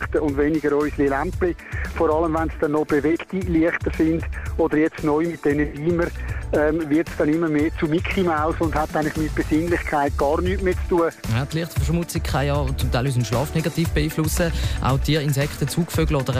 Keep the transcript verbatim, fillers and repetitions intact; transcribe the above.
und weniger unsere Lämpchen. Vor allem, wenn es dann noch bewegte Lichter sind oder jetzt neu mit diesen Dimmer, ähm, wird es dann immer mehr zu Mickey Mouse und hat eigentlich mit Besinnlichkeit gar nichts mehr zu tun. Ja, die Lichtverschmutzung kann ja zum Teil unseren Schlaf negativ beeinflussen. Auch Tiere, Insekten, Zugvögel oder